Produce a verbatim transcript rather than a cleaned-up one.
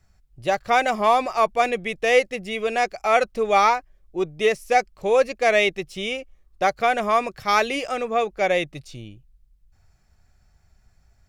जखन हम अपन बितैत जीवनक अर्थ वा उद्देश्यक खोज करैत छी तखन हम खाली अनुभव करैत छी।